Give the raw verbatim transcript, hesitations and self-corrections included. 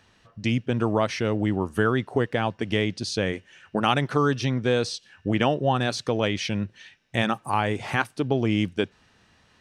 deep into Russia. We were very quick out the gate to say, we're not encouraging this. We don't want escalation. And I have to believe that